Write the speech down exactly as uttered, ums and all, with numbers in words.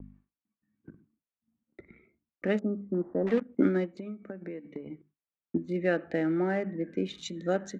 Праздничный салют на День Победы. девятое мая две тысячи двадцать